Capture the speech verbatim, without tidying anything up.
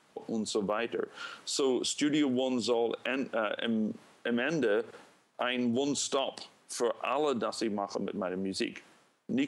und so weiter. So Studio One soll en, äh, im, im Ende ein One-Stop für alle, das ich mache mit meiner Musik. Nicht